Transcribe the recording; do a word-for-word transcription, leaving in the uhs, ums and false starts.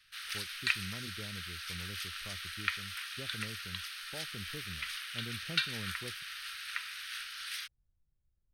court seeking money damages for malicious prosecution, defamation, false imprisonment, and intentional infliction.